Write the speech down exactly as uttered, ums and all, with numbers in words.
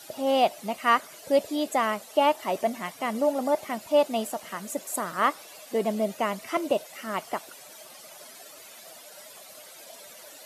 เพศนะคะเพื่อที่จะแก้ไขปัญหาการล่วงละเมิดทางเพศในสถานศึกษาโดยดำเนินการขั้นเด็ดขาดกับ